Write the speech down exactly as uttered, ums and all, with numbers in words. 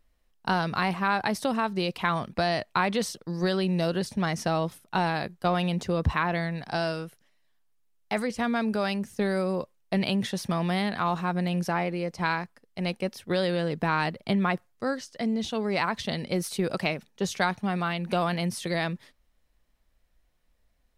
Um, I have, I still have the account, but I just really noticed myself uh, going into a pattern of every time I'm going through an anxious moment, I'll have an anxiety attack and it gets really, really bad. And my first initial reaction is to, okay, distract my mind, go on Instagram,